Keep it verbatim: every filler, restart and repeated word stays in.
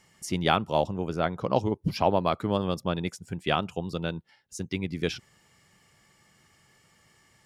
zehn Jahren brauchen, wo wir sagen können, ach, schauen wir mal, kümmern wir uns mal in den nächsten fünf Jahren drum, sondern das sind Dinge, die wir schon